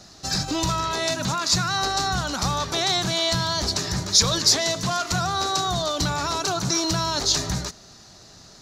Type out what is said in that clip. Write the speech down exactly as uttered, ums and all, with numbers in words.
মায়ের ভাষণ হবে রে আজ, চলছে